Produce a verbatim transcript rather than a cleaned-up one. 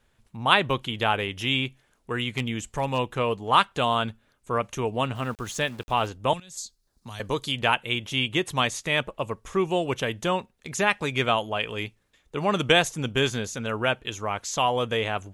my bookie dot a g, where you can use promo code LOCKEDON for up to a one hundred percent deposit bonus. my bookie dot a g gets my stamp of approval, which I don't exactly give out lightly. They're one of the best in the business, and their rep is rock solid. They have